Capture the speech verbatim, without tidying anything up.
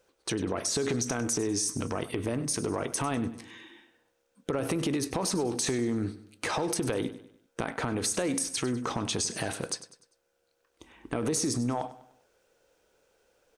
through the right circumstances, the right events at the right time. But I think it is possible to cultivate that kind of state through conscious effort. Now, this is not